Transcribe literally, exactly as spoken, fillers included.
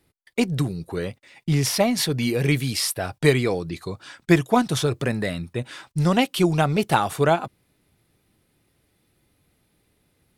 E dunque il senso di rivista, periodico, per quanto sorprendente, non è che una metafora